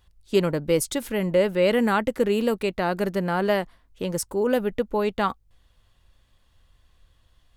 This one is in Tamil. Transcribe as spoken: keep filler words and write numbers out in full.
என்னோட பெஸ்ட் ஃப்ரெண்ட் வேற நாட்டுக்கு ரீலோகேட் ஆகுறதுனால எங்க ஸ்கூல விட்டு போயிட்டான்.